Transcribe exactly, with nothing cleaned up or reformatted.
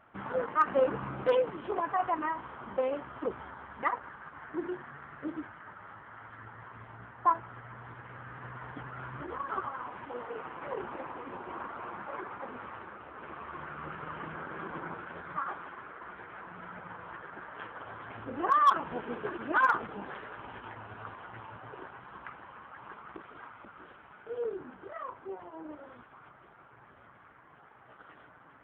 Aquele beijo, uma coisa mais beijo, né? Uhum, uhum. Tá. Bravo, bravo. Bravo.